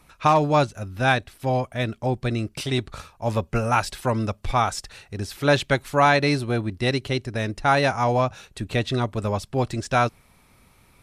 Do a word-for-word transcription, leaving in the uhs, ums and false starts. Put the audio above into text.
How was that for an opening clip of a blast from the past? It is Flashback Fridays, where we dedicate the entire hour to catching up with our sporting stars.